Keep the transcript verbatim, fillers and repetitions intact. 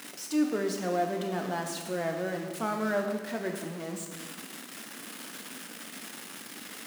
Stupors, however, do not last forever, and Farmer recovered from his.